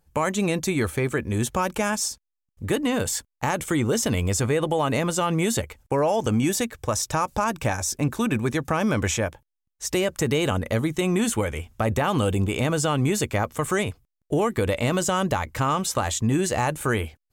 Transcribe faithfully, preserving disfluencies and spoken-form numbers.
Barging into your favorite news podcasts? Good news. Ad-free listening is available on Amazon Music for all the music plus top podcasts included with your Prime membership. Stay up to date on everything newsworthy by downloading the Amazon Music app for free or go to amazon.com slash news ad free.